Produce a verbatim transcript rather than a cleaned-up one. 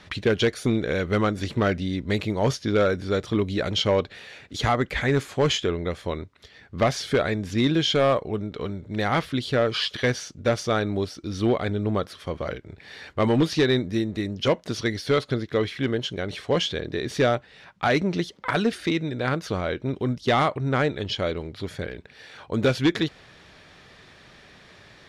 Peter Jackson, äh, wenn man sich mal die Making-ofs dieser, dieser Trilogie anschaut, ich habe keine Vorstellung davon, was für ein seelischer und, und nervlicher Stress das sein muss, so eine Nummer zu verwalten. Weil man muss sich ja den, den, den Job des Regisseurs, können sich, glaube ich, viele Menschen gar nicht vorstellen. Der ist ja eigentlich alle Fäden in der Hand zu halten und Ja- und Nein-Entscheidungen zu fällen. Und das wirklich